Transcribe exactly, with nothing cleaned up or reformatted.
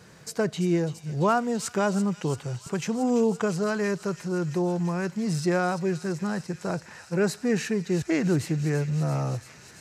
статье вами сказано то-то. Почему вы указали этот дом? Это нельзя, вы же знаете так. Распишитесь. Я иду себе на